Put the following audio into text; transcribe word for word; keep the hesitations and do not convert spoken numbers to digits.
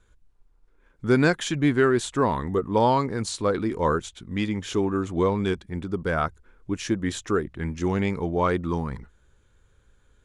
The neck should be very strong, but long and slightly arched, meeting shoulders well knit into the back, which should be straight and joining a wide loin.